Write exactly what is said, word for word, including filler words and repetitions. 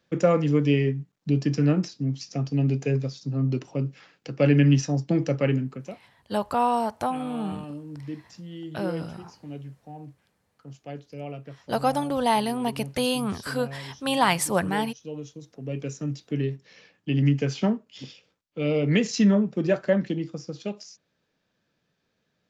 quota au niveau des, de tes tenants. Donc, si tu as un tenant de test versus un tenant de prod, tu n'as pas les mêmes licences, donc tu n'as pas les mêmes quotas. แล้วก็ต้อง Un des petits U I เอ่อ tricks qu'on a dû prendre, comme je parlais tout à l'heure, la แล้วก็ต้องดู performance, แลเรื่อง marketing l'augmentation du คือ personnage, มีหลาย ce ส่วน genre มาก de, ที่ ce genre de choses pour bypasser un petit peu les, les limitations. Euh, mais sinon, on peut dire quand même que Microsoft Search,